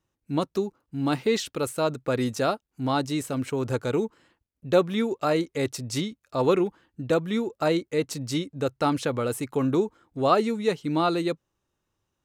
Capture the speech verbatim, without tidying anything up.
ಮತ್ತು ಮಹೇಶ್ ಪ್ರಸಾದ್ ಪರಿಜಾ, ಮಾಜಿ ಸಂಶೋಧಕರು, ಡಬ್ಲ್ಯೂಐಎಚ್ಜಿ ಅವರು ಡಬ್ಲ್ಯೂಐಎಚ್ಜಿ ದತ್ತಾಂಶ ಬಳಸಿಕೊಂಡು ವಾಯುವ್ಯ ಹಿಮಾಲಯ